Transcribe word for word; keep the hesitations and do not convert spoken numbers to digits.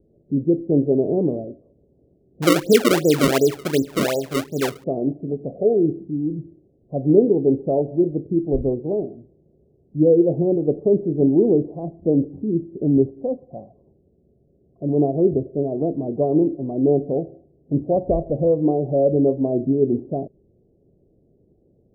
Egyptians and the Amorites. They have taken of their daughters for themselves and for their sons, so that the holy seed have mingled themselves with the people of those lands. Yea, the hand of the princes and rulers hath been ceased in this trespass. And when I heard this thing, I rent my garment and my mantle, and plucked off the hair of my head and of my beard, and sat